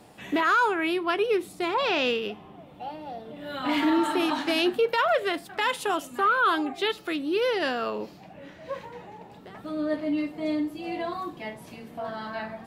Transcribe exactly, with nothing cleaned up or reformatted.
Mallory, what do you say? Thanks. You say thank you? That was a special song just for you. Full of in your fins, you don't get too far.